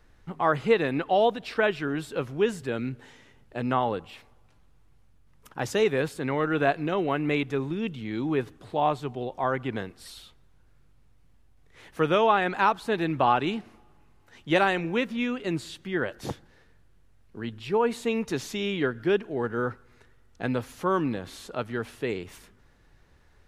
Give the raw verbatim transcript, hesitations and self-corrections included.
are hidden all the treasures of wisdom and knowledge. I say this in order that no one may delude you with plausible arguments. For though I am absent in body, yet I am with you in spirit, rejoicing to see your good order and the firmness of your faith.